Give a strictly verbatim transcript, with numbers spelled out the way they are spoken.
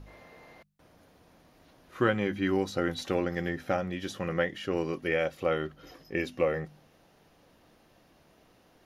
For any of you also installing a new fan, you just want to make sure that the airflow is blowing